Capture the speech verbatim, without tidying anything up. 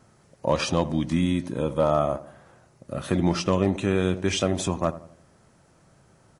آشنا بودید و خیلی مشتاقیم که بشنویم صحبت.